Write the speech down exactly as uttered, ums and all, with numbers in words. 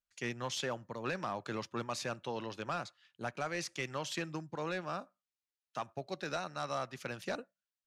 que no sea un problema o que los problemas sean todos los demás. La clave es que no siendo un problema tampoco te da nada diferencial.